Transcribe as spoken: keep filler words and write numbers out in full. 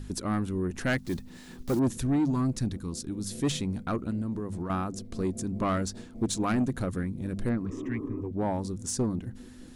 Its arms were retracted, but with three long tentacles, it was fishing out a number of rods, plates, and bars which lined the covering and apparently strengthened the walls of the cylinder.